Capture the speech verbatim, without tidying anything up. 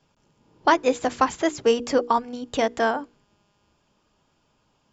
What IS The fastest Way to Omni Theatre